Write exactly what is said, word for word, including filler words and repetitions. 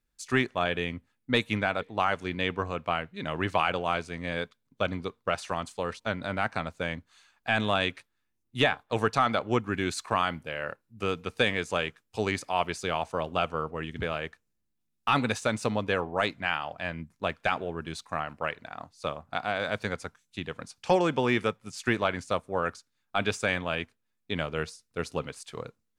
street lighting, making that a lively neighborhood by, you know, revitalizing it, letting the restaurants flourish and, and that kind of thing. And like, yeah, over time that would reduce crime there. The the thing is like police obviously offer a lever where you can be like, I'm going to send someone there right now. And like that will reduce crime right now. So I, I think that's a key difference. Totally believe that the street lighting stuff works. I'm just saying like, you know, there's there's limits to it.